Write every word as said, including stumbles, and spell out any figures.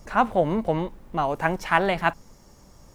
ครับผมผมเหมาทั้งชั้นเลยครับ